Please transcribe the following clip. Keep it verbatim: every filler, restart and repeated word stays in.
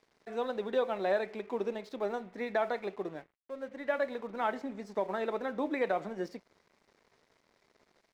Example இந்த video கான லேயரை கிளிக் கொடுத்து நெக்ஸ்ட் பார்த்தீங்கன்னா த்ரீ டாட்டா கிளிக் கொடுங்க. ஸோ இந்த த்ரீ டாட்டா கிளிக் கொடுத்தா அடிஷனல் ஃபீச்சர்ஸ் ஓப்பன் ஆகும். இதில் பார்த்தீங்கன்னா டூப்ளிகேட் ஆப்ஷன் ஜஸ்ட்